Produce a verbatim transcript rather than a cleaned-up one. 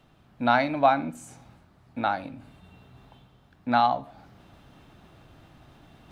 nine ones nine. Now